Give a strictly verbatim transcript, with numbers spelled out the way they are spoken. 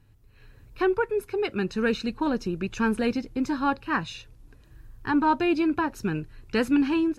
Can Britain's commitment to racial equality be translated into hard cash? And Barbadian batsman Desmond Haynes